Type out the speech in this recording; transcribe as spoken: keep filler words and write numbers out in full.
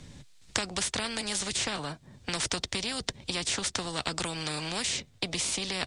Как бы странно ни звучало, но в тот период я чувствовала огромную мощь и бессилие